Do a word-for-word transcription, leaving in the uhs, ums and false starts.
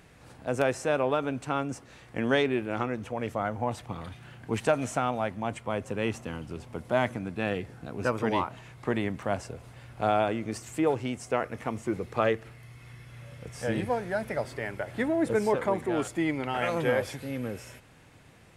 As I said, eleven tons and rated at one hundred twenty-five horsepower, which doesn't sound like much by today's standards, but back in the day, that was, that was pretty, pretty impressive. Uh, you can feel heat starting to come through the pipe. Let's yeah, see. You've, I think I'll stand back. You've always Let's been more comfortable with steam than I am, Jay. Steam is...